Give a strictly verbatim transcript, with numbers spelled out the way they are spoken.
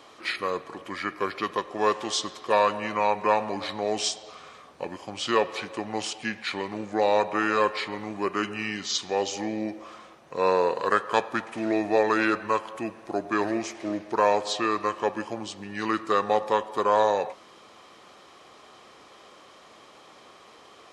protože každé takovéto setkání nám dá možnost, abychom si za přítomnosti členů vlády a členů vedení svazu rekapitulovali jednak tu proběhlou spolupráci, jednak abychom zmínili témata, která